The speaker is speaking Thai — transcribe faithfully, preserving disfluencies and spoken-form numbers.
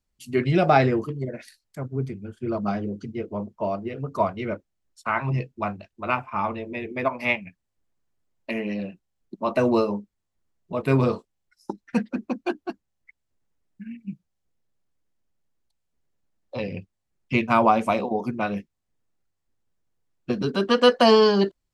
เดี๋ยวนี้ระบายเร็วขึ้นเยอะนะถ้าพูดถึงก็คือระบายเร็วขึ้นเยอะกว่าเมื่อก่อนเยอะเมื่อก่อนนี่แบบค้างมาเถอะวันอะมาลาดพร้าวเนี่ยไม่ไม่ต้องแห้งอะเออวอเตอร์เวิลด์วอเตอร์เวิลด์เออเพนฮาวายไฟโอขึ้นมาเลยตึ๊ดตึ๊ดตึ๊ดตึ๊ดตึ๊ด